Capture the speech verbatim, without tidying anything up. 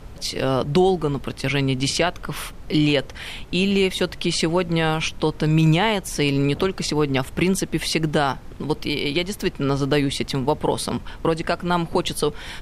долго, на протяжении десятков лет? Или все-таки сегодня что-то меняется, или не только сегодня, а в принципе всегда? Вот я действительно задаюсь этим вопросом. Вроде как нам хочется